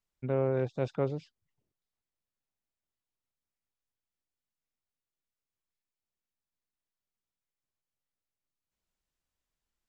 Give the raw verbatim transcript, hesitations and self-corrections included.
de estas cosas.